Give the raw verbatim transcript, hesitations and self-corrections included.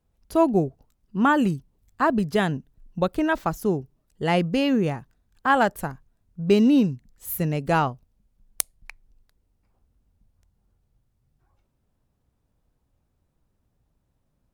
Togo, Mali, Abidjan, Burkina Faso, Liberia, Alata, Benin, Senegal.